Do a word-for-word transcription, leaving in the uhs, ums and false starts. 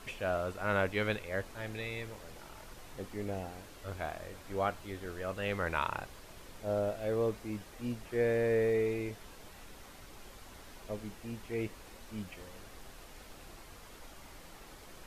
shows. I don't know. Do you have an airtime name or not? I do not. Okay. Do you want to use your real name or not? Uh, I will be D J. I'll be D J C J.